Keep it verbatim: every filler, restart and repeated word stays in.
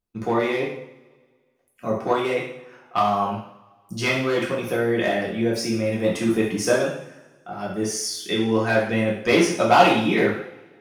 Poirier or Poirier, um, January twenty-third at U F C Main Event two fifty-seven. Uh, this it will have been a basic about a year